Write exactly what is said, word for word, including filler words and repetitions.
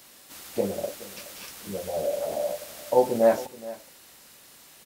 gonna, gonna uh, open that